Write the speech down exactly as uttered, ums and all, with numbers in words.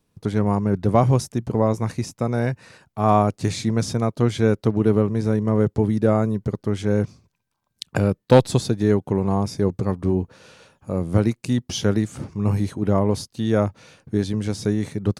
protože máme dva hosty pro vás nachystané a těšíme se na to, že to bude velmi zajímavé povídání, protože to, co se děje okolo nás, je opravdu veliký přeliv mnohých událostí a věřím, že se jich